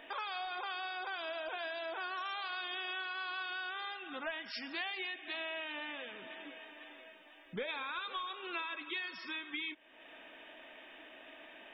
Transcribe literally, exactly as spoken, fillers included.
رشته دل به همان نرگس بی